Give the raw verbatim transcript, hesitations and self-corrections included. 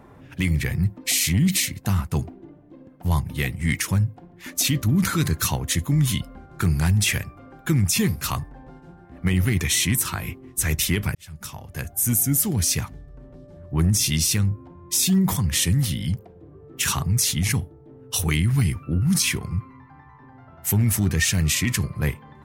令人食指大动。望眼欲穿，其独特的烤制工艺更安全、更健康。美味的食材在铁板上烤得滋滋作响，闻其香，心旷神怡；尝其肉，回味无穷。丰富的膳食种类